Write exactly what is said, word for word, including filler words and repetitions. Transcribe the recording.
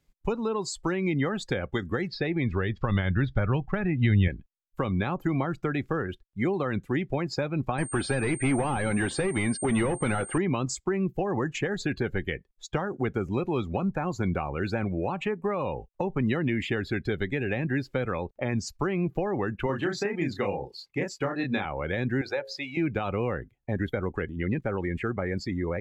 Put a little spring in your step with great savings rates from Andrews Federal Credit Union. From now through March thirty-first, you'll earn three point seven five percent A P Y on your savings when you open our three-month Spring Forward Share Certificate. Start with as little as one thousand dollars and watch it grow. Open your new Share Certificate at Andrews Federal and spring forward toward your savings goals. Get started now at andrews f c u dot org. Andrews Federal Credit Union, federally insured by N C U A,